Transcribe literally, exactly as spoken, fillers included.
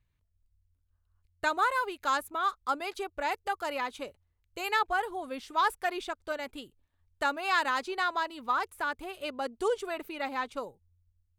તમારા વિકાસમાં અમે જે પ્રયત્નો કર્યા છે તેના પર હું વિશ્વાસ કરી શકતો નથી. તમે આ રાજીનામાની વાત સાથે એ બધું જ વેડફી રહ્યા છો.